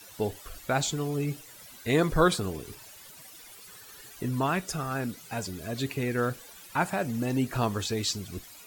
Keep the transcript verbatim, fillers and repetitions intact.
both professionally and personally. In my time as an educator, I've had many conversations with